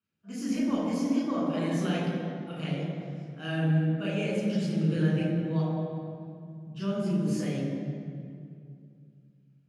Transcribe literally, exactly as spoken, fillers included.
This is hip hop, this is hip hop, and it's like, okay, um, but yeah, it's interesting because I think what John Z was saying